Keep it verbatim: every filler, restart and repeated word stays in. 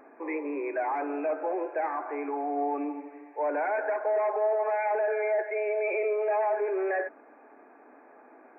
به لعلكم تعقلون ولا تقربوا مال اليتيم إلا بالتي